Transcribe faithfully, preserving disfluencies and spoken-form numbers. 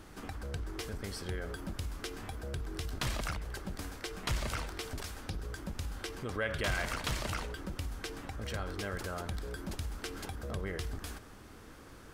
Good things to do. The red guy. My job is never done. Oh, weird.